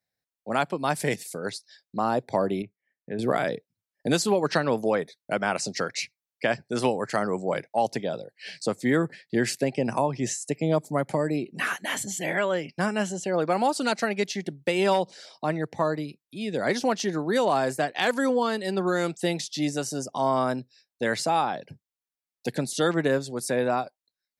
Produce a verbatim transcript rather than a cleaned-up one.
When I put my faith first, my party is right. And this is what we're trying to avoid at Madison Church. Okay, this is what we're trying to avoid altogether. So if you're you're thinking, oh, he's sticking up for my party, not necessarily, not necessarily. But I'm also not trying to get you to bail on your party either. I just want you to realize that everyone in the room thinks Jesus is on their side. The conservatives would say that.